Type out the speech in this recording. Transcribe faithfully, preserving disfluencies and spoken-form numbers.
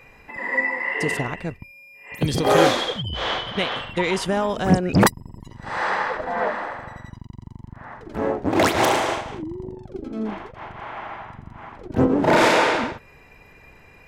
te wraken. En is dat zo? Nee, er is wel een...